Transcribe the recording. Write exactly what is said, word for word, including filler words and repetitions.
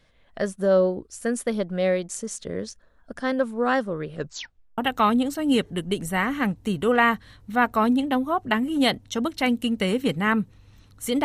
as though, since they had married sisters, a kind of rivalry had. Nó đã có những doanh nghiệp được định giá hàng tỷ đô la và có những đóng góp đáng ghi nhận cho bức tranh kinh tế Việt Nam. Diễn